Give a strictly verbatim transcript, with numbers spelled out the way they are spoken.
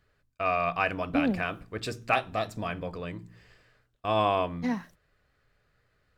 uh, item on Bandcamp, mm. which is that that's mind-boggling. Um, yeah.